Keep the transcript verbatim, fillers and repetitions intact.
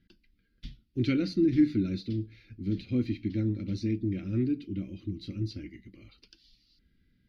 Unterlassene Hilfeleistung wird häufig begangen, aber selten geahndet oder auch nur zur Anzeige gebracht.